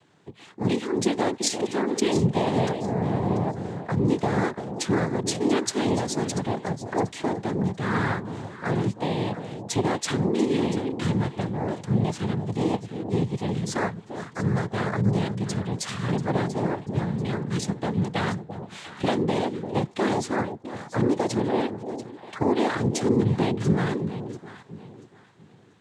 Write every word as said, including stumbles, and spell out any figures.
제가 장기를 담았던 동네 사람들이 얘기를 해서 엄마가 언니한테 저를 잘 받아줘요 하셨답니다. 그런데 학교에서 언니가 저를 돌에 앉혔는데 그만